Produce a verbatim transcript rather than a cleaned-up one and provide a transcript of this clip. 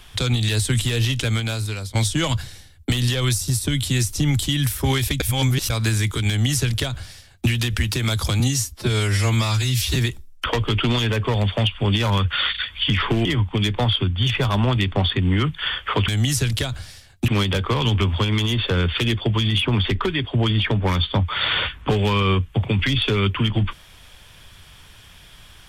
Il y a ceux qui agitent la menace de la censure, mais il y a aussi ceux qui estiment qu'il faut effectivement faire des économies. C'est le cas du député macroniste Jean-Marie Fievé. Je crois que tout le monde est d'accord en France pour dire qu'il faut qu'on dépense différemment et dépenser mieux. C'est le cas. Tout le monde est d'accord. Donc le Premier ministre fait des propositions, mais c'est que des propositions pour l'instant, pour, pour qu'on puisse, tous les groupes